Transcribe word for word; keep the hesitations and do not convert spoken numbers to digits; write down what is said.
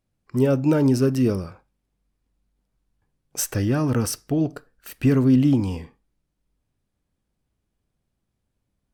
Ни одна не задела. Стоял располк в первой линии.